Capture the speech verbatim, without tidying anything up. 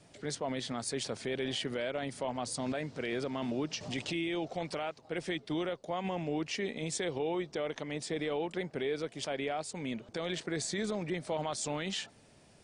Principalmente na sexta-feira, eles tiveram a informação da empresa Mamute de que o contrato prefeitura com a Mamute encerrou e teoricamente seria outra empresa que estaria assumindo. Então eles precisam de informações